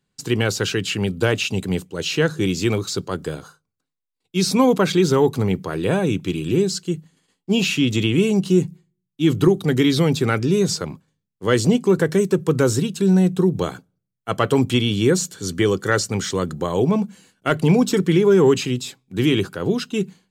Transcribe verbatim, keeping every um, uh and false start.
с тремя сошедшими дачниками в плащах и резиновых сапогах. И снова пошли за окнами поля и перелески, нищие деревеньки, и вдруг на горизонте над лесом возникла какая-то подозрительная труба, а потом переезд с бело-красным шлагбаумом, а к нему терпеливая очередь, две легковушки